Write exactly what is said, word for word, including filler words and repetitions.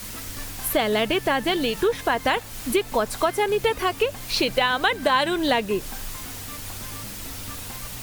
স্যালাডে তাজা লেটুস পাতার যে কচকচানিটা থাকে সেটা আমার দারুণ লাগে।